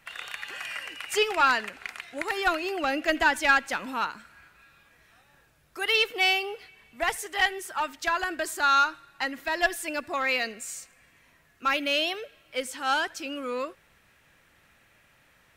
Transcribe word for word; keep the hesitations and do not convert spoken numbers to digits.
今晚我会用英文跟大家讲话。Good evening, residents of Jalan Besar and fellow Singaporeans. My name is He Ting Ru.